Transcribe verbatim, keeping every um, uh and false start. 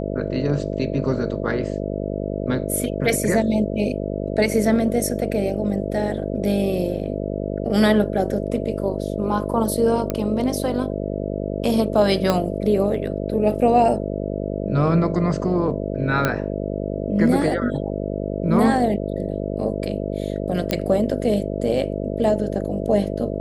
platillos típicos de tu país. ¿Me Sí, platicarías? precisamente, precisamente eso te quería comentar de uno de los platos típicos más conocidos aquí en Venezuela es el pabellón criollo. ¿Tú lo has probado? No, no conozco nada. ¿Qué es lo que Nada, lleva? nada ¿No? de Venezuela. Ok. Bueno, te cuento que este plato está compuesto